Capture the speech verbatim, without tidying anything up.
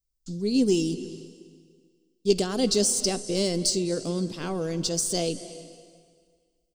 really, you got to just step into your own power and just say,